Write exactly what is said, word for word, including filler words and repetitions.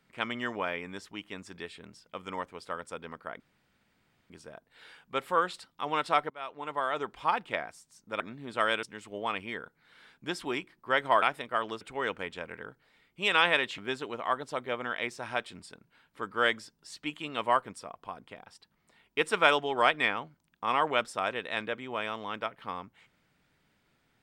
coming your way in this weekend's editions of the Northwest Arkansas Democrat Gazette. But first, I want to talk about one of our other podcasts that who's our editors will want to hear. This week, Greg Hart, I think our editorial page editor, he and I had a visit with Arkansas Governor Asa Hutchinson for Greg's Speaking of Arkansas podcast. It's available right now on our website at N W A online dot com.